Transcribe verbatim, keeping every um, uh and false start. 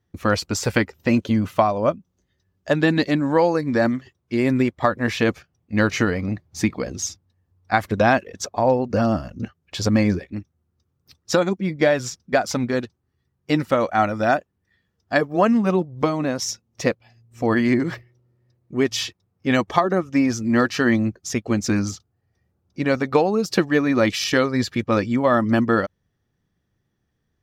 for a specific thank you follow-up, and then enrolling them in the partnership nurturing sequence. After that, it's all done, which is amazing. So I hope you guys got some good info out of that. I have one little bonus tip for you, which, you know, part of these nurturing sequences, you know, the goal is to really like show these people that you are a member